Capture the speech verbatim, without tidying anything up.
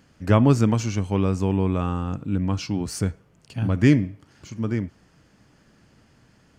גם זה משהו שיכול לעזור לו למה שהוא עושה. מדהים, פשוט מדהים.